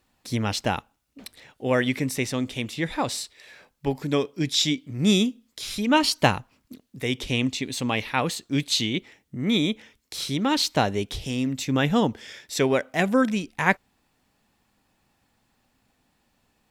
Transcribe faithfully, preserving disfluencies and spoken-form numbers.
来ました。Or you can say someone came to your house. 僕の家に来ました。They came to, so my house, 家に来ました。They came to my home. So wherever the act